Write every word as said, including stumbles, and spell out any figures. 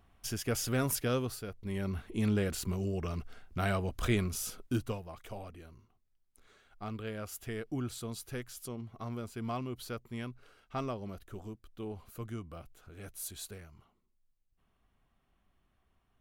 Den svenska översättningen inleds med orden "När jag var prins utav Arkadien". Andreas T. Olssons text som används i Malmöuppsättningen handlar om ett korrupt och förgubbat rättssystem.